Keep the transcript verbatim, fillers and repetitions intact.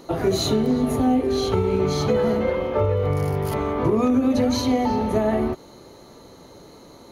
可是在谁想，不如就现在。